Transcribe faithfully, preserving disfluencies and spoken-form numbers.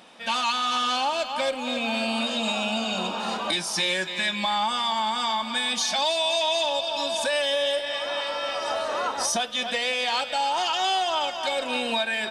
करूं इसे तमाम शौक से सजदे अदा करूं। अरे